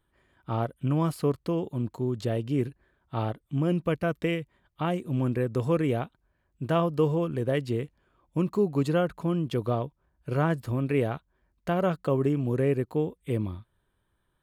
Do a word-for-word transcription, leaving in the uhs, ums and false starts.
ᱟᱨ ᱱᱚᱣᱟ ᱥᱚᱨᱛᱚ ᱩᱱᱠᱩ ᱡᱟᱭᱜᱤᱨ ᱟᱨ ᱢᱟᱹᱱᱯᱟᱴᱟ ᱛᱮ ᱟᱭ ᱩᱢᱟᱹᱱ ᱨᱮ ᱫᱚᱦᱚ ᱨᱮᱭᱟᱜ ᱫᱟᱣ ᱫᱚᱦᱚ ᱞᱮᱫᱟᱭ ᱡᱮ, ᱩᱱᱠᱩ ᱜᱩᱡᱨᱟᱴ ᱠᱷᱚᱱ ᱡᱚᱜᱟᱣ ᱨᱟᱡᱽ ᱫᱷᱚᱱ ᱨᱮᱭᱟᱜ ᱛᱟᱨᱟ ᱠᱟᱹᱣᱰᱤ ᱢᱩᱨᱟᱹᱭ ᱨᱮᱠᱚ ᱮᱢᱟ ᱾